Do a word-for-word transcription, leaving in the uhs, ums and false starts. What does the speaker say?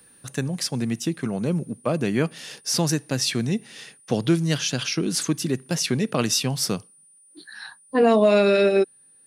certainement qui sont des métiers que l'on aime ou pas d'ailleurs, sans être passionné. Pour devenir chercheuse, faut-il être passionné par les sciences ? Alors, euh,